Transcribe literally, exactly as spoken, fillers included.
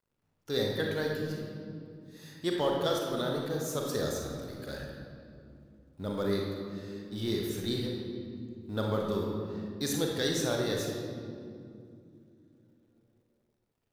تو anchor try کیجیے۔ یہ پوڈ کاسٹ بنانے کا سب سے آسان طریقہ ہے۔ نمبر ایک، یہ فری ہے۔ نمبر دو، اس میں کئی سارے ایسے